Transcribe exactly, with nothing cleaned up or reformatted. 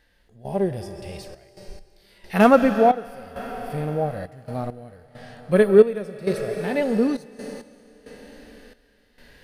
water doesn't taste right. And I'm a big water fan. I'm a fan of water. I drink a lot of water. But it really doesn't taste right. And I didn't lose